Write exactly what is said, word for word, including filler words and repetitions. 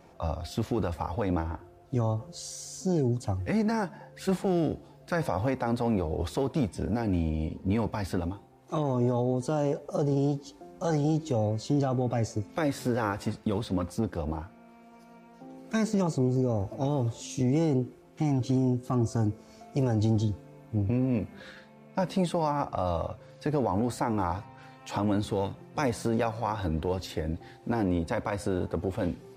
呃师父的法会吗？有四五场。哎，那师父在法会当中有收弟子，那你你有拜师了吗？哦，有，我在二零一二零一九新加坡拜师。拜师啊，其实有什么资格吗？拜师有什么资格？哦，许愿、念经、放生、一门精进。嗯嗯，那听说啊，呃，这个网络上啊，传闻说拜师要花很多钱，那你在拜师的部分